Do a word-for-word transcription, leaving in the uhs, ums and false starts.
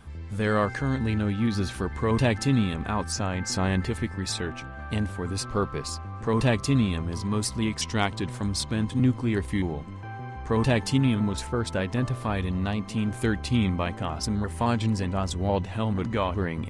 There are currently no uses for protactinium outside scientific research, and for this purpose, protactinium is mostly extracted from spent nuclear fuel. Protactinium was first identified in nineteen thirteen by Kasim Rafagens and Oswald Helmut Göhring